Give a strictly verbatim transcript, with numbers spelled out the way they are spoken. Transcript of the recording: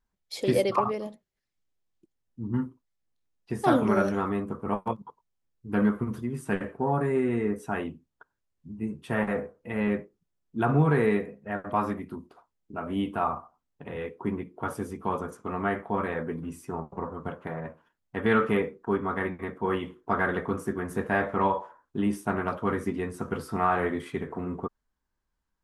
Ci Scegliere sta. proprio la... Mhm. Ci sta come Allora, ragionamento, però dal mio punto di vista il cuore, sai, di- cioè, è- l'amore è a base di tutto, la vita, eh, quindi qualsiasi cosa. Secondo me il cuore è bellissimo proprio perché è vero che poi magari ne puoi pagare le conseguenze te, però lì sta nella tua resilienza personale riuscire comunque